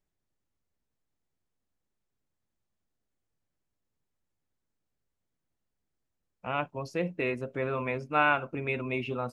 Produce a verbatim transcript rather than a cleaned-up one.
Ah, com certeza. Pelo menos na, no primeiro mês de lançamento.